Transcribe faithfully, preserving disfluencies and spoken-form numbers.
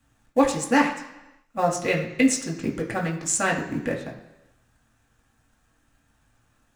"What is that?" asked Em, instantly becoming decidedly better.